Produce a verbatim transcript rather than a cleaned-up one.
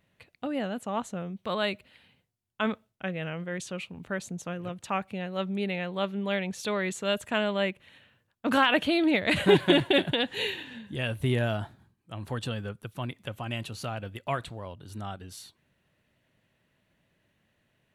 oh yeah, that's awesome. But like, I'm, again, I'm a very social person. So I love talking. I love meeting. I love learning stories. So that's kind of like, I'm glad I came here. Yeah. The, uh, unfortunately the, the funny, the financial side of the arts world is not as